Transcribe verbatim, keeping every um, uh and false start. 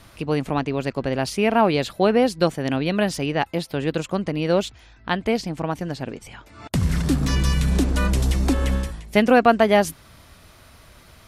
Equipo de informativos de COPE de la Sierra, hoy es jueves doce de noviembre, enseguida estos y otros contenidos, antes información de servicio. Centro de pantallas